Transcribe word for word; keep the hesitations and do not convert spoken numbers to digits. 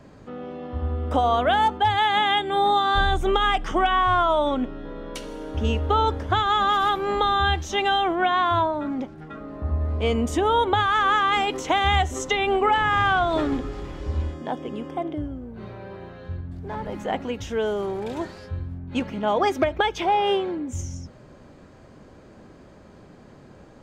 Korriban was my crown. People come marching around into my testing ground. Nothing you can do. Not exactly true. You can always break my chains.